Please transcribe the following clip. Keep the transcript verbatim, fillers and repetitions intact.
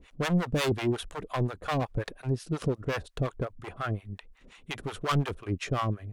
When the baby was put on the carpet and its little dress tucked up behind, it was wonderfully charming.